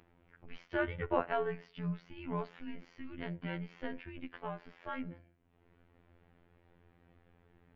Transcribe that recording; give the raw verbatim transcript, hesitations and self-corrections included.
We studied about Alex Josie, Rosalind Sood, and Dennis Sentry, the class assignment.